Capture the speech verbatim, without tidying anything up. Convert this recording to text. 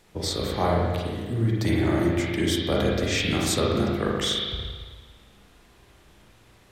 Levels of hierarchy routing are introduced by the addition of subnetworks.